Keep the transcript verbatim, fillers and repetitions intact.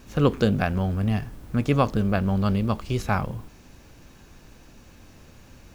สรุปตื่นแปดโมงไหมเนี่ยเมื่อกี้บอกตื่นแปดโมงตอนนี้บอกขี้เศร้า